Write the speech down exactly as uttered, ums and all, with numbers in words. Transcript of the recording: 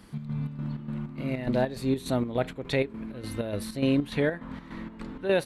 And I just used some electrical tape as the seams here. This